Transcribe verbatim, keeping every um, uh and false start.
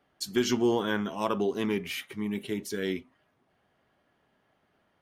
visual and audible image communicates a